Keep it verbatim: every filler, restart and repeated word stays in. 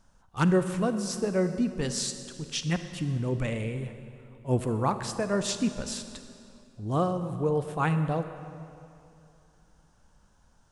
Under floods that are deepest, which Neptune obey, over rocks that are steepest, love will find out